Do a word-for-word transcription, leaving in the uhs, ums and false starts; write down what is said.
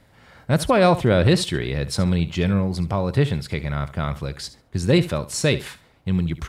That's why all throughout history you had so many generals and politicians kicking off conflicts, because they felt safe. And when you